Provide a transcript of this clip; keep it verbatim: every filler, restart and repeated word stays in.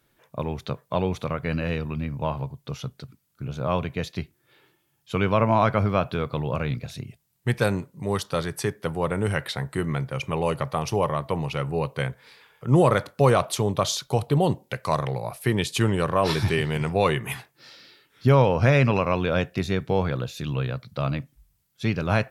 alusta, alustarakenne ei ollut niin vahva kuin tuossa, että kyllä se Audi kesti. Se oli varmaan aika hyvä työkalu Arin käsiin. Miten muistaisit sitten vuoden yhdeksänkymmentä, jos me loikataan suoraan tuommoiseen vuoteen? Nuoret pojat suuntas kohti Monte Carloa, Finnish Junior Rally-tiimin voimin. Joo, Heinola ralli ajettiin siihen pohjalle silloin ja tota, niin siitä lähdettiin